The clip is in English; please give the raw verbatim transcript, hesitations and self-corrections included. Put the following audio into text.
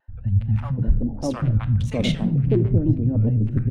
Start a conversation.